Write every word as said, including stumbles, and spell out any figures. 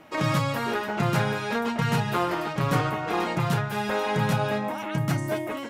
ما عندي سكين